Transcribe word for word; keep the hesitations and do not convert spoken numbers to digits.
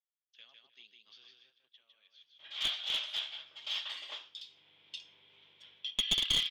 Se llama Putin. No sé si has escuchado eso.